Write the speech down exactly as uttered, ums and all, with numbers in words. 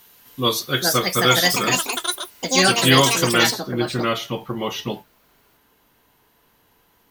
Los extraterrestres did not commence an international promotional